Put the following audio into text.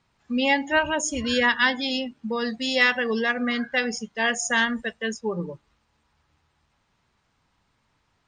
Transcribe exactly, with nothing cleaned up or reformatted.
Mientras residía allí, volvía regularmente a visitar San Petersburgo.